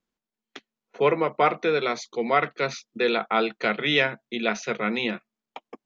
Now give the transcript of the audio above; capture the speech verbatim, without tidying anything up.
Forma parte de las comarcas de la Alcarria y la Serranía.